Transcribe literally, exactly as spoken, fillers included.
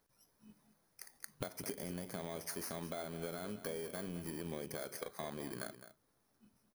وقتی که عینکم از چشام برمی‌دارم دقیقاً اینجوری محیط اطرافم می‌بینم.